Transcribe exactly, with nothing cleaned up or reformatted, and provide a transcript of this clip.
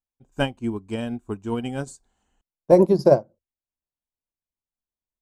Thank you again for joining us. Thank you, sir.